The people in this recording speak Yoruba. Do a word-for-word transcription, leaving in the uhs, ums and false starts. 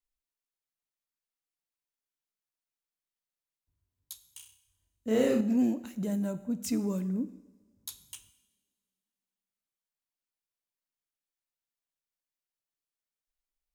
Eégún Àjànàkú ti wọ̀lú.